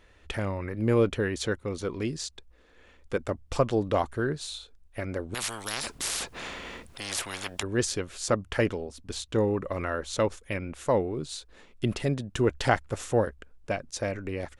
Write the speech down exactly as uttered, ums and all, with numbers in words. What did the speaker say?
town, in military circles at least, that the puddle dockers and the river rats, these were the derisive subtitles bestowed on our South End foes, intended to attack the fort that Saturday afternoon.